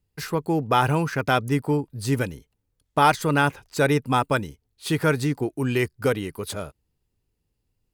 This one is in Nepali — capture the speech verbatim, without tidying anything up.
अश्वको बाह्रौँ शताब्दीको जीवनी पार्श्वनाथ चरितमा पनि शिखरजीको उल्लेख गरिएको छ।